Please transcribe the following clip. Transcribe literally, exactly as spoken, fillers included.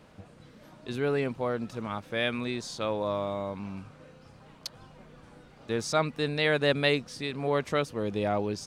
is really important to my family, so um, there's something there that makes it more trustworthy, I would